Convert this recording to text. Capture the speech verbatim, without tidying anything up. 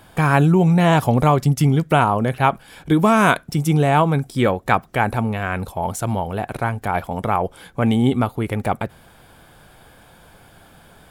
การล่วงหน้าของเราจริงๆหรือเปล่านะครับหรือว่าจริงๆแล้วมันเกี่ยวกับการทำงานของสมองและร่างกายของเราวันนี้มาคุยกันกับ